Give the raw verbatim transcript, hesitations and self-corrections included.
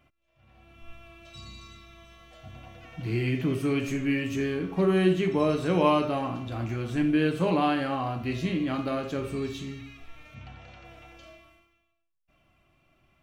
Di tu su chubiche, kore jikwa sewa dan, janjo sembe sola yang, di shin yang da chap su chi.